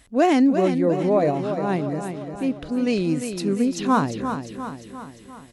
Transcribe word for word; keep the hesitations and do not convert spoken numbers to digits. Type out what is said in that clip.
When will your Royal Highness be pleased to retire?